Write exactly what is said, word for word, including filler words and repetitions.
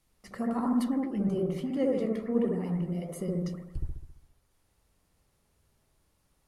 Körperanzug, in den viele Elektroden eingenäht sind.